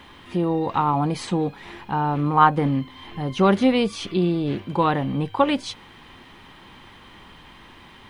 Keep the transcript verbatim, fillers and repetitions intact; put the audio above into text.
A oni su a, Mladen Đorđević i Goran Nikolić.